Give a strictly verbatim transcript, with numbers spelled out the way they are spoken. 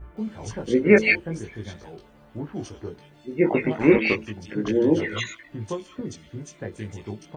工条测试三个摄像头，无处可遁。警方对警方就已经在监控中。